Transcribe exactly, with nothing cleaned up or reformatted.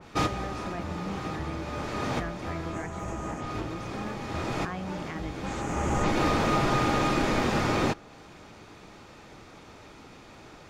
so I only added downstar in the direction of the stuff. I only added